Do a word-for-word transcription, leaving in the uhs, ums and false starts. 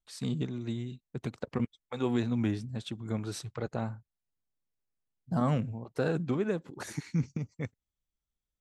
Sim, ele eu tenho que estar pelo menos comendo uma vez no mês, né? Tipo, digamos assim, para estar. Não, até doido, é, pô.